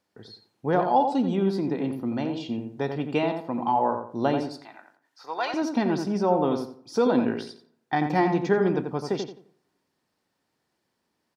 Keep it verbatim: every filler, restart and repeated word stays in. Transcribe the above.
We are also using the information that we get from our laser scanner. So the laser scanner sees all those cylinders and can determine the position.